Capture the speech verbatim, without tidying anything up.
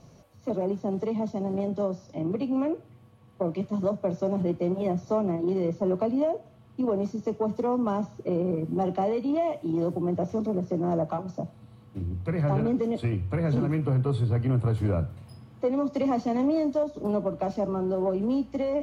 Se realizan tres allanamientos en Brinkmann, porque estas dos personas detenidas son ahí de esa localidad, y bueno, y se secuestró más eh, mercadería y documentación relacionada a la causa. Tres, También ten... sí, tres allanamientos sí. entonces aquí en nuestra ciudad. Tenemos tres allanamientos, uno por calle Armando Boy Mitre,